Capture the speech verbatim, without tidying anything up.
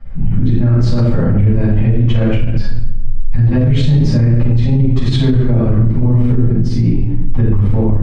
who did not suffer under that heavy judgment, and ever since I have continued to serve God with more fervency than before.